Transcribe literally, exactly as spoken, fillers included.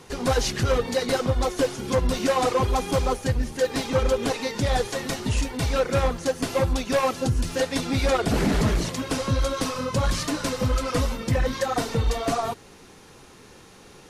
Aşkım ya yanıma sessiz olmuyor. Allah sana seni seviyorum her gece. Seni düşünmüyorum, sessiz olmuyor, sessiz sevilmiyor. Aşkım, aşkım gel yanıma.